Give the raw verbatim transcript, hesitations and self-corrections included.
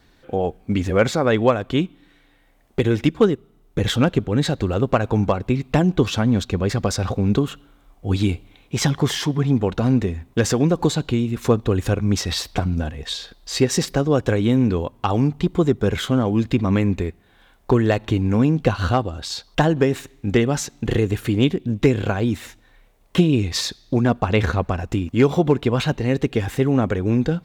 o viceversa, da igual aquí, pero el tipo de persona que pones a tu lado para compartir tantos años que vais a pasar juntos, oye, es algo súper importante. La segunda cosa que hice fue actualizar mis estándares. Si has estado atrayendo a un tipo de persona últimamente con la que no encajabas, tal vez debas redefinir de raíz qué es una pareja para ti. Y ojo, porque vas a tenerte que hacer una pregunta